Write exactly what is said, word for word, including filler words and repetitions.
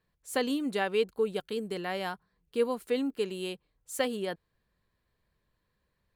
سلیم جاوید کو یقین دلایا کہ وہ فلم کے لیے صحیح